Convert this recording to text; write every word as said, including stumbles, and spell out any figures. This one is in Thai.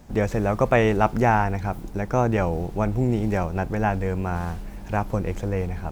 เดี๋ยวเสร็จแล้วก็ไปรับยานะครับแล้วก็เดี๋ยววันพรุ่งนี้เดี๋ยวนัดเวลาเดิมมารับผลเอ็กซเรย์นะครับ